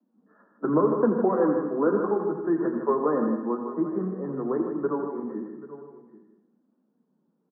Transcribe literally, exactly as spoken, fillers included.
The most important political decision for Lin was taken in the late Middle Ages.